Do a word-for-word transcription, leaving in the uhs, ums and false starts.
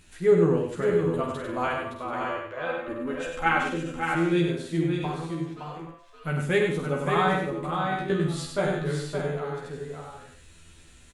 Funeral train comes to light by bed, in which passion, feeling, is feeling, and things of the mind, the mind, dim specters say eye to the eye.